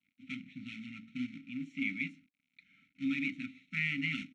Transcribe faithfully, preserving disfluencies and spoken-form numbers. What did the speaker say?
functions I want to call in series, or maybe it's a fan out